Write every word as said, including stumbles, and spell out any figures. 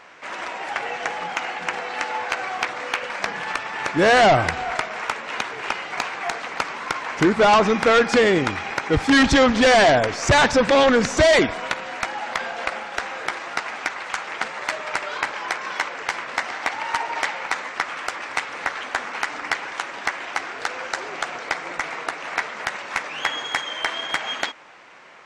Yeah. two thousand thirteen, the future of jazz. Saxophone is safe.